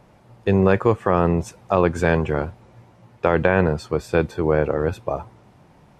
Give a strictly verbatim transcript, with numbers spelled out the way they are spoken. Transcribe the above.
In Lycophron's "Alexandra", Dardanus was said to wed Arisba.